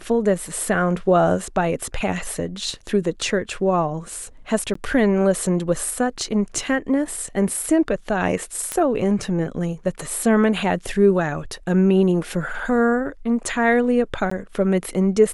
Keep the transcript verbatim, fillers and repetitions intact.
Muffled as the sound was by its passage through the church walls, Hester Prynne listened with such intentness and sympathized so intimately that the sermon had throughout a meaning for her entirely apart from its indistinct